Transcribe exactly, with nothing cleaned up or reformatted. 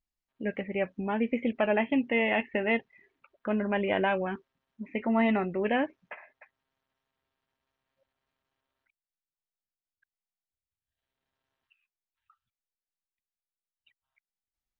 lo que sería más difícil para la gente acceder con normalidad al agua. No sé cómo es en Honduras.